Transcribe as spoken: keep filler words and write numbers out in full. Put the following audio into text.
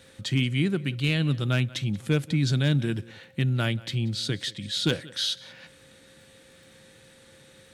T V that began in the nineteen fifties and ended in nineteen sixty-six.